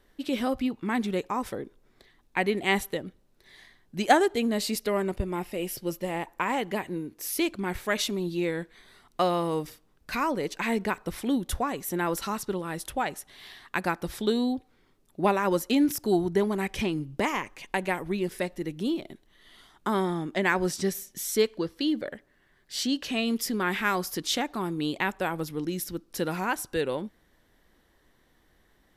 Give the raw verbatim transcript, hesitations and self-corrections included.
We can help you. Mind you, they offered. I didn't ask them. The other thing that she's throwing up in my face was that I had gotten sick my freshman year of college. I had got the flu twice and I was hospitalized twice. I got the flu while I was in school. Then when I came back, I got reinfected again. Um, and I was just sick with fever. She came to my house to check on me after I was released with, to the hospital.